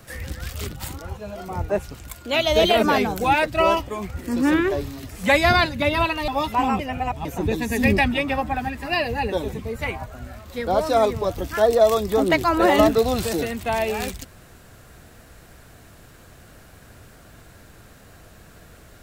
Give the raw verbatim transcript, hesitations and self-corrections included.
Dele, dele, hermano. Cuatro. Ya lleva, ya lleva la Naya vos. sesenta y seis también llevó para la Melissa. Dale, dale, sesenta y seis. Gracias al cuatro K y a don Johnny. Hablando dulce. sesenta y